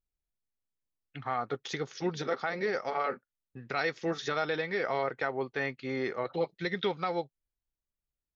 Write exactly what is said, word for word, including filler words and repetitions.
हाँ तो ठीक है, फ्रूट ज्यादा खाएंगे और ड्राई फ्रूट्स ज्यादा ले लेंगे, और क्या बोलते हैं कि और तो लेकिन तू अपना वो